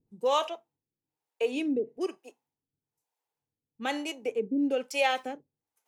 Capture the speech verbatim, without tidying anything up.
gooto e yimɓe ɓurɓe mandirde e bindol tiyatar